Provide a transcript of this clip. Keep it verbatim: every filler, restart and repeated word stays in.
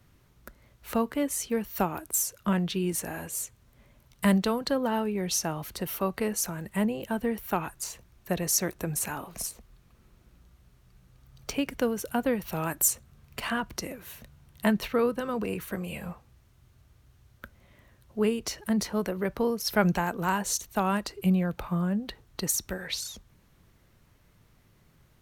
Focus your thoughts on Jesus, and don't allow yourself to focus on any other thoughts that assert themselves. Take those other thoughts captive and throw them away from you. Wait until the ripples from that last thought in your pond disperse.